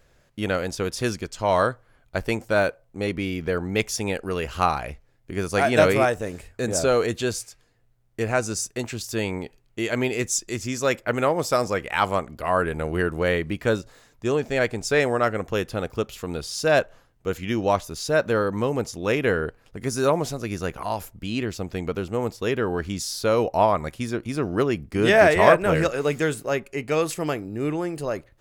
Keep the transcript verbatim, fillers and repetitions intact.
you know, and so it's his guitar. I think that maybe they're mixing it really high because it's like, you I, know, that's he, what I think. And yeah. so it just, it has this interesting, I mean, it's, it's, he's like, I mean, it almost sounds like avant-garde in a weird way, because the only thing I can say, and we're not going to play a ton of clips from this set, but if you do watch the set, there are moments later, like, cause it almost sounds like he's like off beat or something, but there's moments later where he's so on, like he's a, he's a really good yeah, guitar yeah, player. No, like there's like, it goes from like noodling to like,